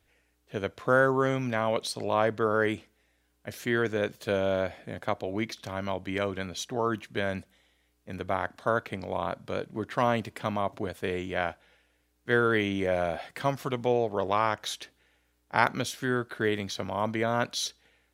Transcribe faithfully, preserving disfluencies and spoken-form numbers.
to the prayer room. Now it's the library. I fear that uh, in a couple of weeks' time I'll be out in the storage bin in the back parking lot. But we're trying to come up with a uh, very uh, comfortable, relaxed atmosphere, creating some ambiance.